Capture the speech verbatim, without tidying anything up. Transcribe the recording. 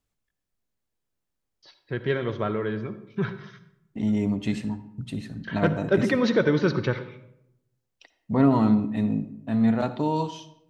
Se pierden los valores, ¿no? Y muchísimo, muchísimo, la ¿A, verdad a que ti qué sí. música te gusta escuchar? Bueno, en, en, en mis ratos.